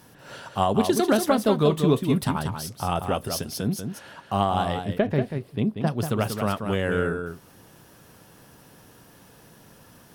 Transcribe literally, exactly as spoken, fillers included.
Uh, which, uh, is, which a is a restaurant they'll go, go to a few times, times uh, throughout, throughout The Simpsons. Simpsons. Uh, uh, in fact, I, I think, think that was the restaurant, restaurant where